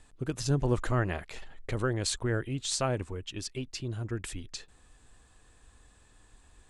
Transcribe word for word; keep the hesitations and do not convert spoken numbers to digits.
Look at the Temple of Karnak, covering a square each side of which is eighteen hundred feet.